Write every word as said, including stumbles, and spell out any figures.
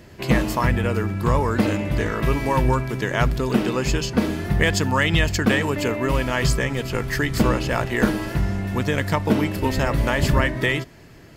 Can't find another grower, and they're a little more work, but they're absolutely delicious. We had some rain yesterday, which is a really nice thing. It's a treat for us out here. Within a couple weeks, we'll have nice ripe dates.